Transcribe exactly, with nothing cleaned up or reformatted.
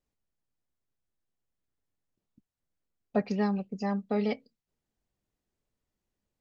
Bakacağım bakacağım. Böyle